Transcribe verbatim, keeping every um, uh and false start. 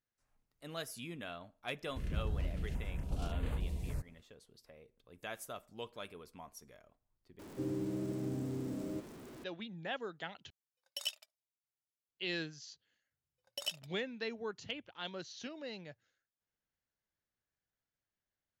unless you know, I don't know when everything of the N B A Arena shows was taped. Like, that stuff looked like it was months ago. To be that we never got to is when they were taped. I'm assuming